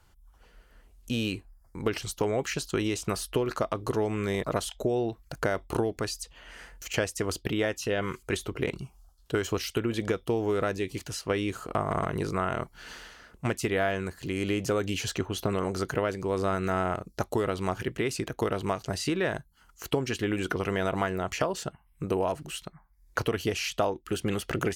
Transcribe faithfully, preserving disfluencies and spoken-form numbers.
и большинством общества есть настолько огромный раскол, такая пропасть в части восприятия преступлений. То есть вот что люди готовы ради каких-то своих, не знаю, материальных или идеологических установок закрывать глаза на такой размах репрессий, такой размах насилия, в том числе люди, с которыми я нормально общался до августа, которых я считал плюс-минус прогрессивными,